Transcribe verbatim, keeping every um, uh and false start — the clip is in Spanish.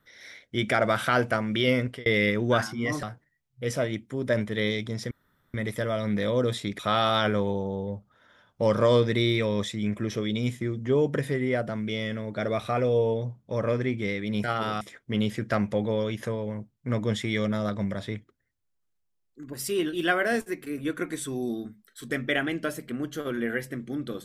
Y Carvajal también, que hubo así Vamos. esa, esa disputa entre quién se merecía el Balón de Oro, si Carvajal o, o Rodri o si incluso Vinicius. Yo prefería también o Carvajal o, o Rodri que Vinicius. Vinicius tampoco hizo, no consiguió nada con Brasil. Pues sí, y la verdad es de que yo creo que su, su temperamento hace que mucho le resten puntos.